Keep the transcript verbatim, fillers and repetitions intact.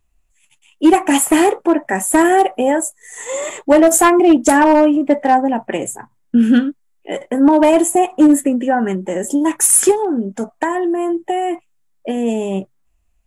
Ir a cazar por cazar es, huelo sangre y ya voy detrás de la presa. Uh-huh. Es moverse instintivamente, es la acción totalmente eh,